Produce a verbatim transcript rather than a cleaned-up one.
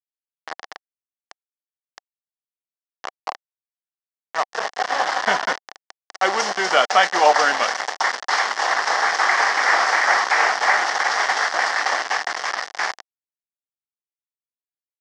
I wouldn't do that. Thank you all very much.